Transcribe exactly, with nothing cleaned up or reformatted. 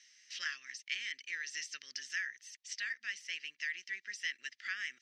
flowers, and irresistible desserts. Start by saving thirty-three percent with Prime